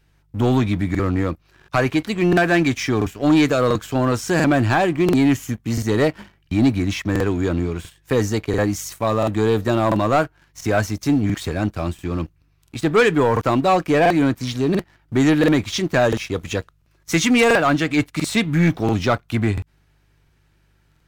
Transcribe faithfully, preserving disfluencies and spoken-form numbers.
Dolu gibi görünüyor. Hareketli günlerden geçiyoruz. on yedi Aralık sonrası hemen her gün yeni sürprizlere, yeni gelişmelere uyanıyoruz. Fezlekeler, istifalar, görevden almalar, siyasetin yükselen tansiyonu. İşte böyle bir ortamda halk yerel yöneticilerini belirlemek için tercih yapacak. Seçim yerel ancak etkisi büyük olacak gibi.